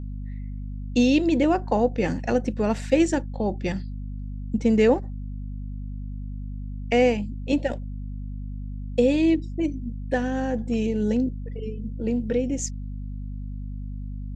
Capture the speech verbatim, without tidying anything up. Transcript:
e me deu a cópia. Ela, tipo, ela fez a cópia, entendeu? É, então, é verdade, lembrei, lembrei desse